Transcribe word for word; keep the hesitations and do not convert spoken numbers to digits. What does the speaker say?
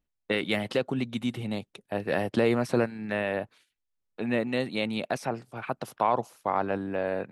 آه، يعني هتلاقي كل الجديد هناك. هت- هتلاقي مثلا آه، ن- ن- يعني اسهل ف- حتى في التعرف على ال-